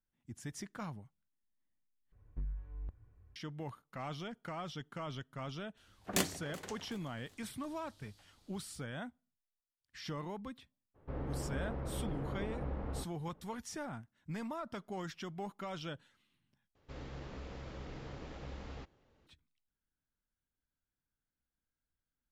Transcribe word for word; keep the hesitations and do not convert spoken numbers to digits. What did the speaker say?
І це цікаво. Що Бог каже, каже, каже, каже, усе починає існувати. Усе, що робить? Усе слухає свого Творця. Нема такого, що Бог каже: